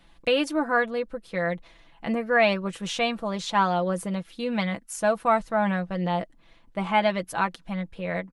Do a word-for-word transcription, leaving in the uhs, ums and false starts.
Aids were hurriedly procured, and the grave, which was shamefully shallow, was in a few minutes so far thrown open that the head of its occupant appeared.